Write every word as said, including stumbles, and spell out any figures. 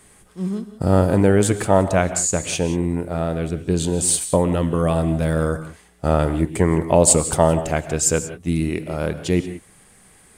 Mm-hmm. Uh, and there is a contact section. Uh, there's a business phone number on there. Uh, you can also contact us at the uh, J